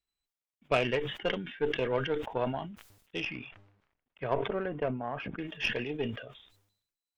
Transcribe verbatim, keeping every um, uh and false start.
Bei letzterem führte Roger Corman Regie. Die Hauptrolle der Ma spielte Shelley Winters.